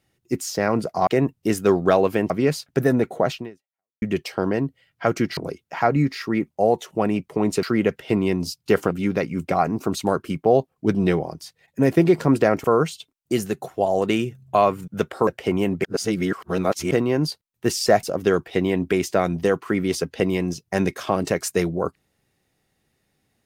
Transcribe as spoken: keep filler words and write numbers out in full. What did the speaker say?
it sounds often is the relevant obvious, but then the question is to determine how to treat, how do you treat all twenty points of treat opinions, different view that you've gotten from smart people with nuance. And I think it comes down to first is the quality of the per opinion, the savior and the opinions, the sets of their opinion based on their previous opinions and the context they work.